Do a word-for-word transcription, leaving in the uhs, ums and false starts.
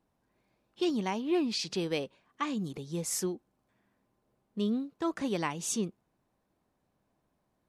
愿意来认识这位爱你的耶稣，您都可以来信。